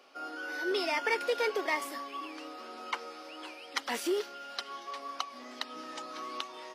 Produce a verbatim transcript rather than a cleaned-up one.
Mira, practica en tu brazo. ¿Así?